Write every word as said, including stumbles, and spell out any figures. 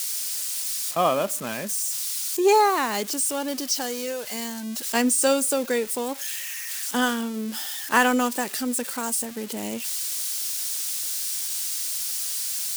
Oh, that's nice. Yeah, I just wanted to tell you, and I'm so, so grateful. Um, I don't know if that comes across every day.